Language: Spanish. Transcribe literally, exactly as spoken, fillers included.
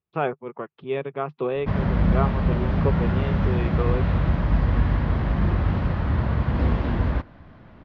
¿sabes? Por cualquier gasto extra que tengamos, algún inconveniente y todo eso.